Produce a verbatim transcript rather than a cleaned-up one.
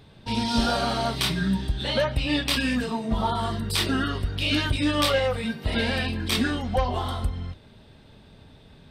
We love you. Let me be the one to give you everything you want.